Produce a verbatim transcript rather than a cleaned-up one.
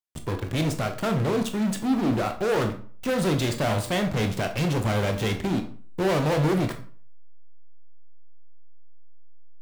spoken penis dot com, noise reads boo dot org, Joe's A J Styles fanpage dot angel fire dot j p, or more movie